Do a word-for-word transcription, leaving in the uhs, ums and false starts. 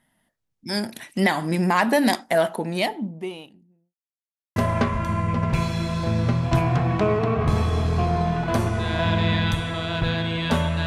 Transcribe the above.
Hum, não, mimada não. Ela comia bem.